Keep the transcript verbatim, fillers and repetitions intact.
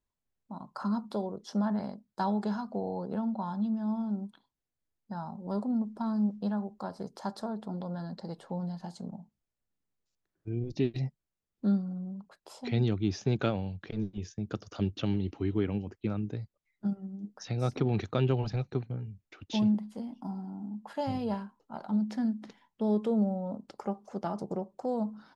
막 강압적으로 주말에 나오게 하고 이런 거 아니면 야, 월급 루팡이라고까지 자처할 정도면 되게 좋은 회사지 뭐. 그지. 음, 그치. 괜히 여기 있으니까, 어, 괜히 있으니까 또 단점이 보이고 이런 거 같긴 한데, 음, 그치. 생각해보면, 객관적으로 생각해보면 좋지. 좋은 데지? 어, 그래, 음. 야. 아, 아무튼, 너도 뭐, 그렇고, 나도 그렇고,